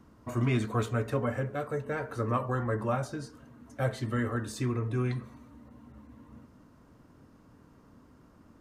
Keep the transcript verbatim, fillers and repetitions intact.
For me is, of course, when I tilt my head back like that, because I'm not wearing my glasses, it's actually very hard to see what I'm doing.